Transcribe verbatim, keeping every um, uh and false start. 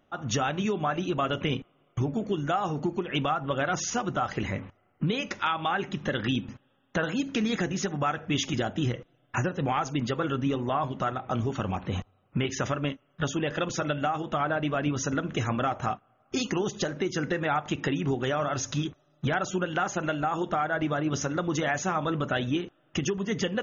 जानी और माली इबादतें, हुकूकुल्लाह, हुकूकुल इबाद वगैरह सब दाखिल है। नेक आमाल की तरगीब, तरगीब के लिए एक हदीस मुबारक पेश की जाती है। हजरत मुआज़ बिन जबल रदी अल्लाह ताला अन्हु फरमाते हैं, मैं एक सफर में रसूल अकरम सल्लल्लाहु ताला अलैहि वसल्लम के हमरा था। एक रोज चलते चलते मैं आपके करीब हो गया और अर्ज की, या रसूल अल्लाह सल्लल्लाहु ताला अलैहि वसल्लम, मुझे ऐसा अमल बताइए कि जो मुझे जन्नत